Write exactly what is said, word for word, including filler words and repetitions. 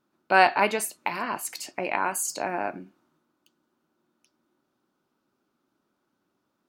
But I just asked. I asked, um,